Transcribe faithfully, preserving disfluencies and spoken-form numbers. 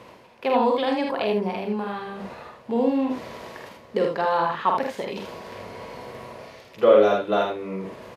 Cái mong ước lớn nhất của em là em uh, muốn được uh, học bác sĩ. Rồi là là